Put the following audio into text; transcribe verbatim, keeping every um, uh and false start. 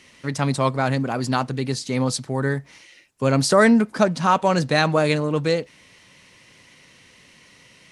every time we talk about him, but I was not the biggest J M O supporter. But I'm starting to hop on his bandwagon a little bit.